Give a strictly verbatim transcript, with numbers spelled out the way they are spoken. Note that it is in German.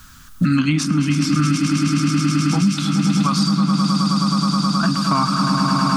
ein riesen, riesen Punkt, was einfach